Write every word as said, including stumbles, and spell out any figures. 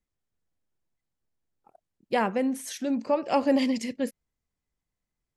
Ja, wenn's schlimm kommt, auch in eine Depres